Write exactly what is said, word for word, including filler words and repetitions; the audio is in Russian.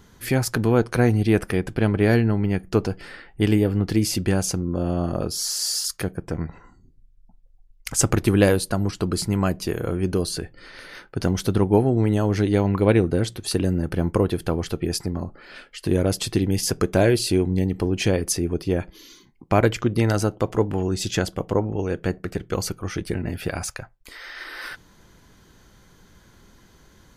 Фиаско бывает крайне редко. Это прям реально у меня кто-то... Или я внутри себя сам, э, с, как это, сопротивляюсь тому, чтобы снимать видосы. Потому что другого у меня уже... Я вам говорил, да, что вселенная прям против того, чтобы я снимал. Что я раз в четыре месяца пытаюсь, и у меня не получается. И вот я парочку дней назад попробовал, и сейчас попробовал, и опять потерпел сокрушительное фиаско.